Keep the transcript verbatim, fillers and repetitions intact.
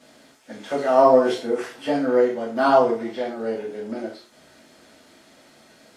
and took hours to generate what now would be generated in minutes.